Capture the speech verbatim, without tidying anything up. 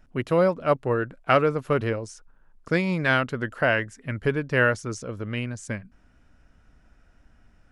We toiled upward out of the foothills, clinging now to the crags and pitted terraces of the main ascent.